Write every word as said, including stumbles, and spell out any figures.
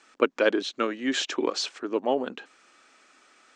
but that is no use to us for the moment.